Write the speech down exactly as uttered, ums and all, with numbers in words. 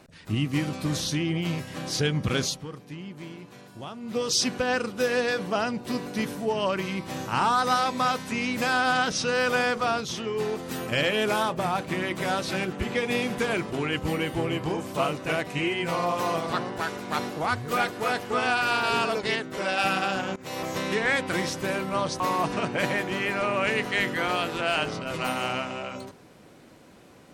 I virtuosini sempre sportivi, quando si perde van tutti fuori, alla mattina se levan su e la bacheca se il pickeninte, il puli puli puli puffa al tacchino, quac quac quac quac quac lucchetta, che triste il nostro e di noi che cosa sarà.